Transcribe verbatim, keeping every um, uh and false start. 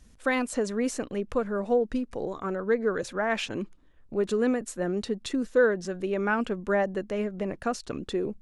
France has recently put her whole people on a rigorous ration, which limits them to two-thirds of the amount of bread that they have been accustomed to.